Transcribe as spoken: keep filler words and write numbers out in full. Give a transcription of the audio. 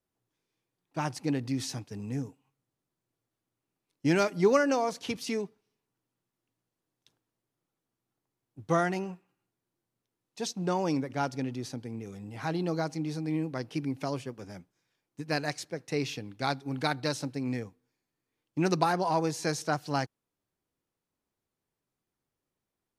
God's going to do something new. You know, you want to know what else keeps you burning? Just knowing that God's going to do something new. And how do you know God's going to do something new? By keeping fellowship with him. That expectation, God, when God does something new. You know, the Bible always says stuff like,